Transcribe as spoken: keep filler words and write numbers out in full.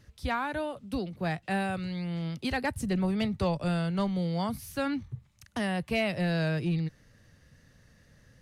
Chiaro. Dunque, um, i ragazzi del movimento uh, No Muos, uh, che uh, in